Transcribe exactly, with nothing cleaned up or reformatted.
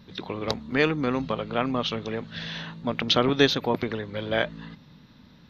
வைத்துக் கொள்கிறோம். மேலும் மேலும் பல கிராண்ட் மாஸ்டர்களையும் மற்றும் சர்வதேச கோப்பைகளையும் வெல்ல